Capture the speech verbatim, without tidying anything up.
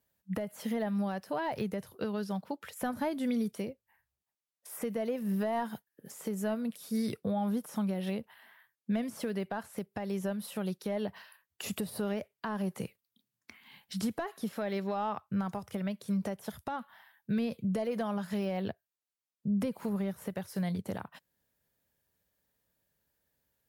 d'attirer l'amour à toi et d'être heureuse en couple, c'est un travail d'humilité. C'est d'aller vers ces hommes qui ont envie de s'engager, même si au départ, c'est pas les hommes sur lesquels tu te serais arrêté. Je dis pas qu'il faut aller voir n'importe quel mec qui ne t'attire pas, mais d'aller dans le réel, découvrir ces personnalités-là.